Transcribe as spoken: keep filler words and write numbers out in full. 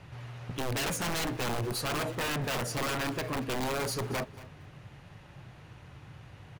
Inversamente, los usuarios pueden ver solamente contenido de su propia